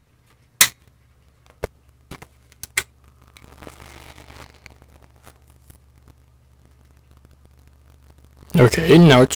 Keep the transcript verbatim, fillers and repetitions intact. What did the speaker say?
Okay, now it's